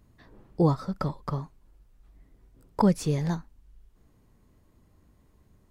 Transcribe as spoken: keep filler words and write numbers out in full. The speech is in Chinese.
我和狗狗过节了。